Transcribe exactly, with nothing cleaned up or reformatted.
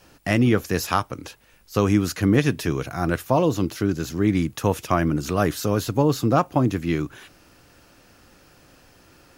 any of this happened. So he was committed to it, and it follows him through this really tough time in his life. So I suppose from that point of view,